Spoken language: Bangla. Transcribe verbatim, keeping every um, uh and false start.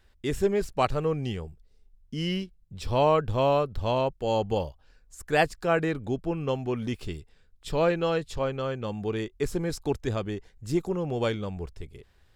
এসএমএস পাঠানোর নিয়ম, ই ঝঢধপব স্ক্র্যাচ কার্ডের গোপন নম্বর লিখে ছয় নয় ছয় নয় নম্বরে এসএমএস করতে হবে যে কোনো মোবাইল নম্বর থেকে